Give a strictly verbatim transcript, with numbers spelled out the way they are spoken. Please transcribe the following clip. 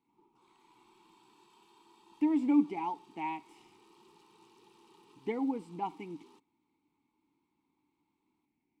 There is no doubt that there was nothing